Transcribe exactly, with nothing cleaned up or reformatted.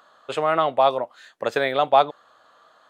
வருஷமாக நாங்கள் பார்க்குறோம் பிரச்சனைகள்லாம் பார்க்க